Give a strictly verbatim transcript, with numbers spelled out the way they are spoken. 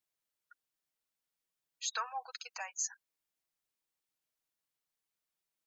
Что могут китайцы?